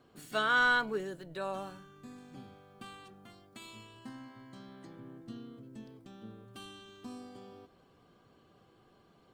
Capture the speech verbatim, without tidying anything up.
fine with the dark.